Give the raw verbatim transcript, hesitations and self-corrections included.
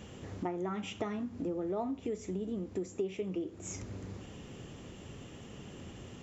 By lunchtime, there were long queues leading to station gates.